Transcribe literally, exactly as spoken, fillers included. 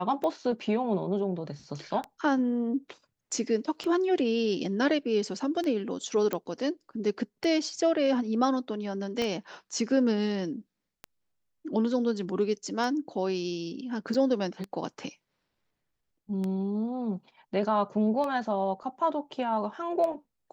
야간 버스 비용은 어느 정도 냈었어? 한 지금 터키 환율이 옛날에 비해서 삼분의 일로 줄어들었거든? 근데 그때 시절에 한 이만 원 돈이었는데 지금은 어느 정도인지 모르겠지만 거의 한 그 정도면 될 것 같아. 음, 내가 궁금해서 카파도키아 항공